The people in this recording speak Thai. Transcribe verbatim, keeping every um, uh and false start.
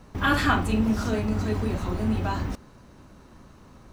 อาถามจริงมึงเคยมึงเคยคุยกับเขาเรื่องนี้ป่ะ